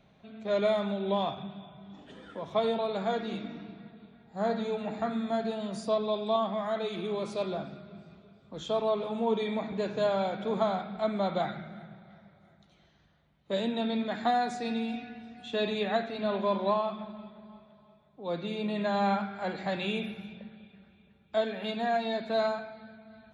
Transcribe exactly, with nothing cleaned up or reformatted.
كلام الله، وخير الهدي هدي محمد صلى الله عليه وسلم، وشر الأمور محدثاتها. أما بعد، فإن من محاسن شريعتنا الغراء وديننا الحنيف العناية